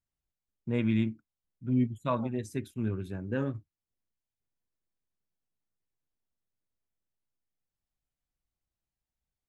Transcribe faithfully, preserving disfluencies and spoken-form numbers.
Ne bileyim, duygusal bir destek sunuyoruz yani, değil mi?